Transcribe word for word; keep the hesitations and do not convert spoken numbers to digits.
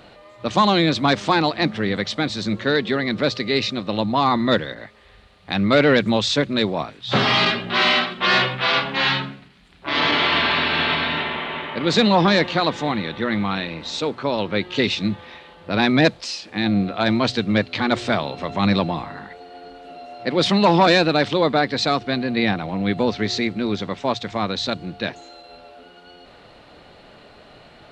The following is my final entry of expenses incurred during investigation of the Lamar murder. And murder it most certainly was. It was in La Jolla, California, during my so-called vacation, that I met, and I must admit, kind of fell for Vonnie Lamar. It was from La Jolla that I flew her back to South Bend, Indiana, when we both received news of her foster father's sudden death.